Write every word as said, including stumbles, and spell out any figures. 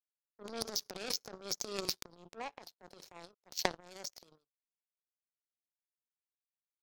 Un mes després també estaria disponible a Spotify per servei de streaming.